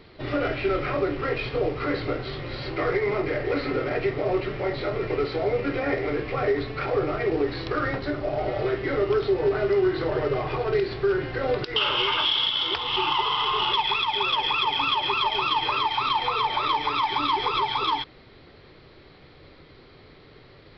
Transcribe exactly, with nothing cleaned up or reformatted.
Production of How the Grinch Stole Christmas, starting Monday. Listen to Magic one oh two point seven for the song of the day. When it plays, Color nine will experience it all at Universal Orlando Resort, where the holiday spirit fills the air.